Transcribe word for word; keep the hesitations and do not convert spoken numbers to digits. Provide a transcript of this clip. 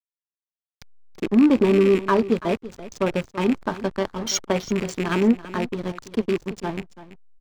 Die Umbenennung in Albirex soll das einfachere Aussprechen des Namens Albirex gewesen sein.